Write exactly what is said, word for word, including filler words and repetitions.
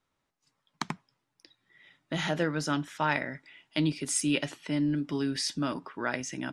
The heather was on fire, and you could see a thin blue smoke rising up.